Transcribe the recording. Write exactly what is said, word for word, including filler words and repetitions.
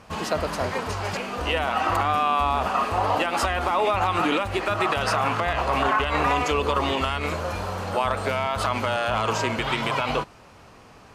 bisa terjangkau? Ya, uh, yang saya tahu alhamdulillah kita tidak sampai kemudian muncul kerumunan warga sampai harus impit-impitan untuk